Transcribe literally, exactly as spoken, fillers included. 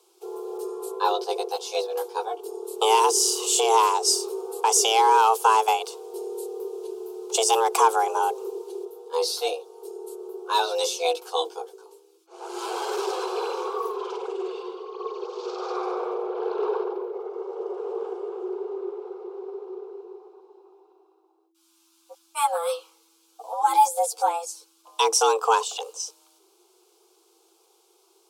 I will take it that she has been recovered? Yes, she has. By Sierra oh five eight. She's in recovery mode. I see. I will initiate call protocol. Am I? What is this place? Excellent questions.